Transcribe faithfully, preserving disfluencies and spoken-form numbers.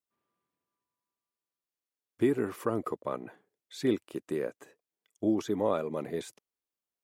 Peter Frankopan, Silkkitiet, uusi maailmanhistoria.